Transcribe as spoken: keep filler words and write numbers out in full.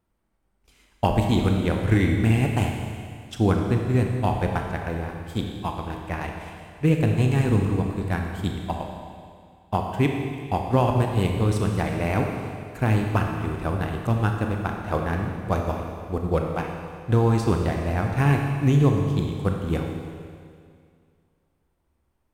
ออกไปขี่คนเดียวหรือแม้แต่ชวนเพื่อนๆออกไปปั่นจักรยานขี่ออกกำลังกายเรียกกันง่ายๆรวมๆคือการขี่ออกออกทริปออกรอบนั่นเองโดยส่วนใหญ่แล้วใครปั่นอยู่แถวไหนก็มักจะไปปั่นแถวนั้นบ่อยๆวนๆไปโดยส่วนใหญ่แล้วถ้านิยมขี่คนเดียว